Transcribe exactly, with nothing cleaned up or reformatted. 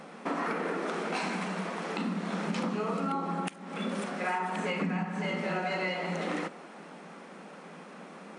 Buongiorno, grazie, grazie per aver